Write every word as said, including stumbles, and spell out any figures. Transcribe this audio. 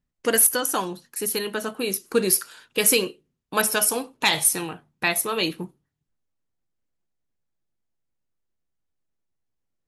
por essa situação, que vocês terem passar com isso, por isso. Porque, assim, uma situação péssima. Péssima mesmo.